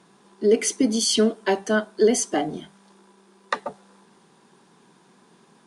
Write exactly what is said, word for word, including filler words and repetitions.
L'expédition atteint l'Espagne.